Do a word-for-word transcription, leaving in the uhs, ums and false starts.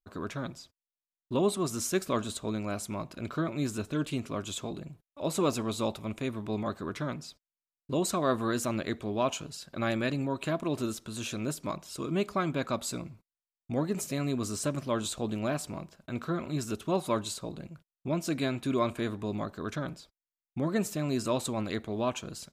market returns. Lowe's was the sixth largest holding last month and currently is the thirteenth largest holding, also as a result of unfavorable market returns. Lowe's, however, is on the April watchlist, and I am adding more capital to this position this month, so it may climb back up soon. Morgan Stanley was the seventh largest holding last month and currently is the twelfth largest holding, once again due to unfavorable market returns. Morgan Stanley is also on the April watchlist,